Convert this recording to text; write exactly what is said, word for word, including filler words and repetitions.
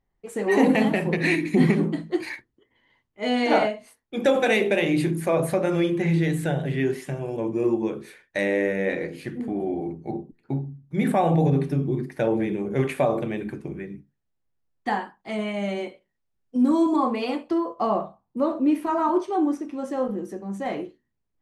que ser homem, né? Foi. Tá. É, Então, peraí, peraí, tipo, só, só dando interjeição interjeição logo, é, tipo, o, o- me fala um pouco do que tu, do que tá ouvindo, eu te falo também do que eu tô ouvindo. tá. É, no momento, ó, vou- me fala a última música que você ouviu, você consegue?